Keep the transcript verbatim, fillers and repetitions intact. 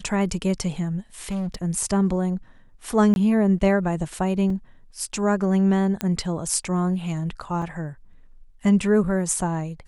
tried to get to him, faint and stumbling, flung here and there by the fighting, struggling men, until a strong hand caught her and drew her aside.